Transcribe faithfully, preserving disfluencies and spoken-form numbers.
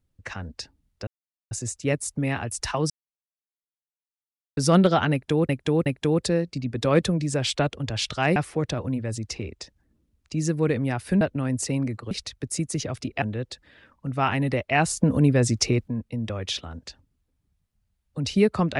bekannt. Das ist jetzt mehr als tausend besondere Anekdote, Anekdote, die die Bedeutung dieser Stadt unterstreicht. Erfurter Universität. Diese wurde im Jahr fünfhundertneunzehn gegründet, bezieht sich auf die Erdet und war eine der ersten Universitäten in Deutschland. Und hier kommt ein